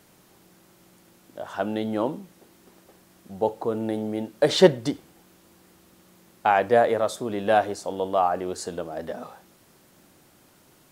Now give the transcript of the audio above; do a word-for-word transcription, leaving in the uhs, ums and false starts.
nga xam ne ñoom bokkoon nañ min ashaddi aadaai rasulillahi sallallahu alayhi wa sallam adaawa